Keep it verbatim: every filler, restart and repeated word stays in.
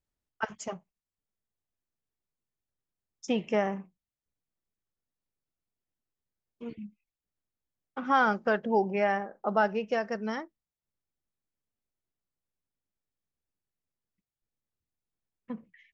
अच्छा। ठीक है। हम्म, हाँ कट हो गया है, अब आगे क्या करना है?